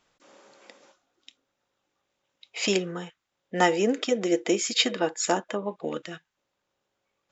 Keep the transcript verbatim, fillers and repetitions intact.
фильмы новинки две тысячи двадцатого года